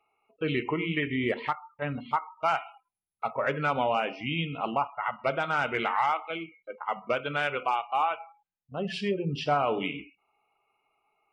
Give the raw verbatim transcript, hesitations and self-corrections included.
لكل ذي حق حقه. اكو عندنا موازين، الله تعبدنا بالعاقل، تعبدنا بطاقات، ما يصير نساوي.